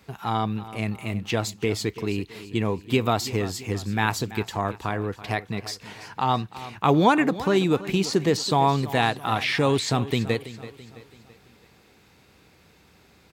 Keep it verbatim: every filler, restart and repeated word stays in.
Um, and and just basically, you know, give us his his massive guitar pyrotechnics. Um, I wanted to play you a piece of this song that uh, shows something that